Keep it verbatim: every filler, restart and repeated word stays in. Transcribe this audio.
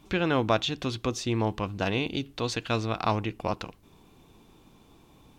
Спиране обаче този път си има оправдание и то се казва Audi Quattro.